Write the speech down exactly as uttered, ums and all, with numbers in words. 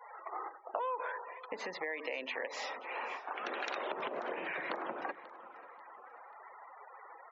Oh, this is very dangerous.